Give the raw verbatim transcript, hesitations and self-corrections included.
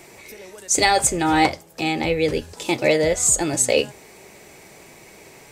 So now it's not, and I really can't wear this unless I